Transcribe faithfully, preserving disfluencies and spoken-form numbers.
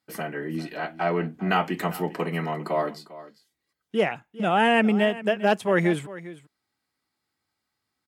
defender. He's, I, I would not be comfortable putting him on guards. Yeah, no, I mean that, that that's where he was